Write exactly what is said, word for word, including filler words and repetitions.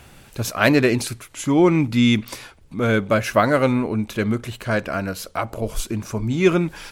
dass eine der Institutionen, die äh, bei Schwangeren und der Möglichkeit eines Abbruchs informieren,